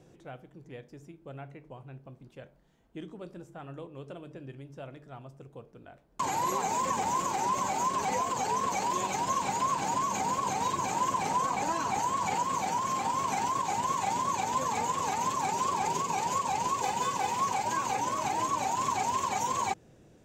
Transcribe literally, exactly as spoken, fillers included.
ట్రాఫిక్ను క్లియర్ చేసి one not eight వాహనాన్ని పంపించారు. ఇరుకు వంతెన స్థానంలో నూతన వంతెన నిర్మించాలని గ్రామస్తులు కోరుతున్నారు.